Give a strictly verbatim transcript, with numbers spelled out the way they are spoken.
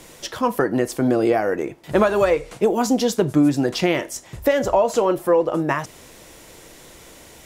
comfort in its familiarity. And by the way, it wasn't just the boos and the chants. Fans also unfurled a massive